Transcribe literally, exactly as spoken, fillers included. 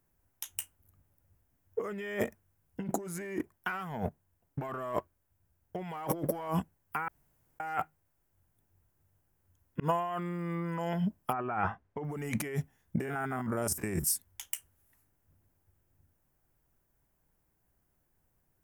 Onye nkuzi ahụ kpọrọ ụmụ akwụkwọ agha n'ọnụ ala Ogbunike dị n'Anambra Steeti.